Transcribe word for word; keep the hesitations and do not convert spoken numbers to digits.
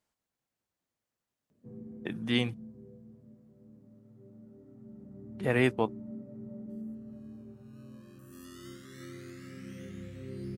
اديني. يا ريت والله.